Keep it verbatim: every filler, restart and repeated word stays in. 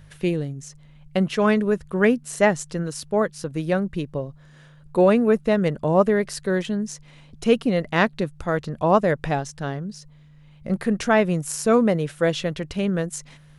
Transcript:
feelings, and joined with great zest in the sports of the young people, going with them in all their excursions, taking an active part in all their pastimes, and contriving so many fresh entertainments